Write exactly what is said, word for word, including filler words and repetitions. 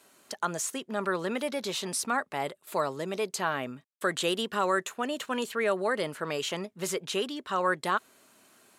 on the Sleep Number limited edition smart bed for a limited time. For J D Power twenty twenty-three award information, visit j d power dot com.